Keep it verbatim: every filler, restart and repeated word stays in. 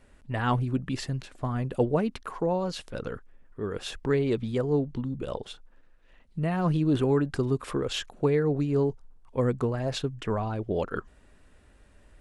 Now he would be sent to find a white crow's feather or a spray of yellow bluebells. Now he was ordered to look for a square wheel or a glass of dry water.